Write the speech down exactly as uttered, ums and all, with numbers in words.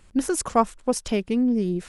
Missus Croft was taking leave.